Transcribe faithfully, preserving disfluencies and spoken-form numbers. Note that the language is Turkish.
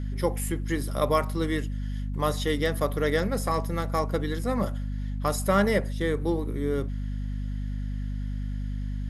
çok sürpriz, abartılı bir şey gel, fatura gelmez, altından kalkabiliriz ama hastane şey, bu